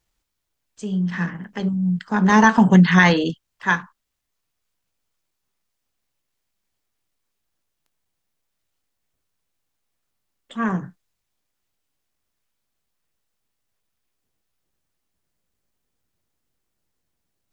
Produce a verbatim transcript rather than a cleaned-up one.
จริงค่ะเป็นความน่ารักของคนไทยค่ะค่ะ